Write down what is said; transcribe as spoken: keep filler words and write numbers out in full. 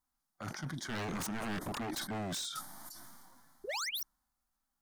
A tributary of the river Great Ouse.